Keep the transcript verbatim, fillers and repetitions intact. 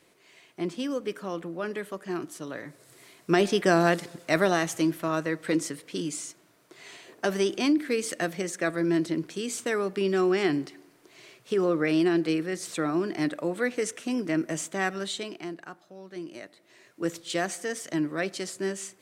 And he will be called Wonderful Counselor, Mighty God, Everlasting Father, Prince of Peace. Of the increase of his government and peace there will be no end. He will reign on David's throne and over his kingdom, establishing and upholding it with justice and righteousness